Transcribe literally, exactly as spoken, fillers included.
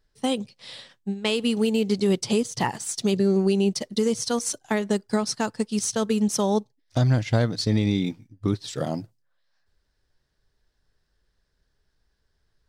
think maybe we need to do a taste test. Maybe we need to, do they still, are the Girl Scout cookies still being sold? I'm not sure. I haven't seen any booths around.